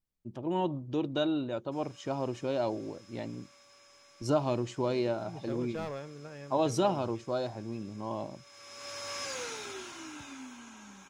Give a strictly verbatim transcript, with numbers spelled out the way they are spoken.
تقريبا هو الدور ده اللي يعتبر شهر شويه، او يعني ظهروا يا شويه عم مش هقول حلوين. شهر يا عم، لا يا عم هو كام سنة. ظهروا شويه حلوين ان هو